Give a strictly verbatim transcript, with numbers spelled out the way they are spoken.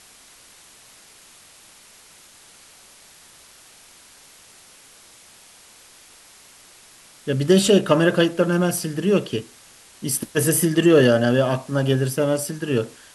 Ya bir de şey kamera kayıtlarını hemen sildiriyor ki. İstese sildiriyor yani ve aklına gelirse hemen sildiriyor.